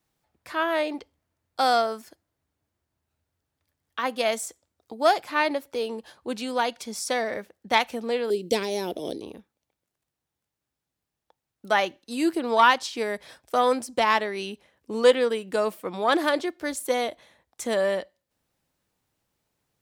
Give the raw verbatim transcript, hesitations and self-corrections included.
kind of, I guess, what kind of thing would you like to serve that can literally die out on you? Like, you can watch your phone's battery literally go from one hundred percent to